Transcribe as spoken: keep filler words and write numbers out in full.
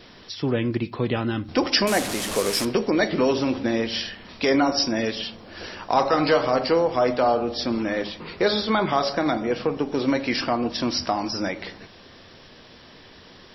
Սուրեն Գրիգորյանը. Դուք չունեք դիրքորոշում, դուք ունեք լոզունգներ, կենացներ, ականջահաճո հայտարարություններ։ Ես ուզում եմ հասկանամ, երբ որ դուք ուզում եք իշխանություն ստանձնեք,